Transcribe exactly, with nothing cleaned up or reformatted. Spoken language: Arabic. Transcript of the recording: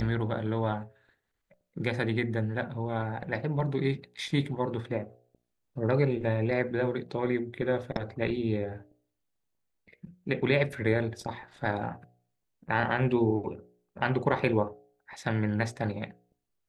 كاميرو بقى اللي هو جسدي جدا، لا هو لعيب برضو إيه شيك برضو في لعب. الراجل لعب دوري إيطالي وكده فتلاقيه، ولعب في الريال صح، فعنده عنده كرة حلوة أحسن من ناس تانية يعني.